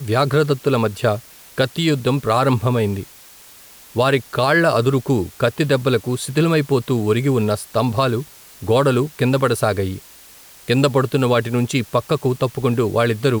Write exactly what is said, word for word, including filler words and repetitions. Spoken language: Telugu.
వ్యాఘ్రదత్తుల మధ్య కత్తియుద్ధం ప్రారంభమైంది. వారి కాళ్ల అదురుకు, కత్తిదెబ్బలకు శిథిలమైపోతూ ఒరిగి ఉన్న స్తంభాలు, గోడలు కిందపడసాగాయి. కిందపడుతున్న వాటినుంచి పక్కకు తప్పుకుంటూ వాళ్ళిద్దరూ